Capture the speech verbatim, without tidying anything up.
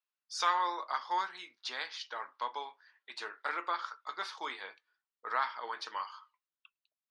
Saul a chomharthaigh deis dar bpobal idir Oireabach agus Chuaithe rath a bhaint amach.